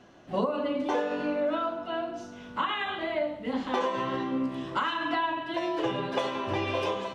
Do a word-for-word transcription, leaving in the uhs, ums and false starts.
For the dear old folks I left behind, I've got to